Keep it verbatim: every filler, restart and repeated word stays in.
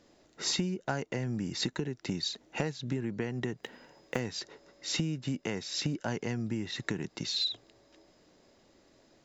C I M B Securities has been rebranded as C G S C I M B Securities.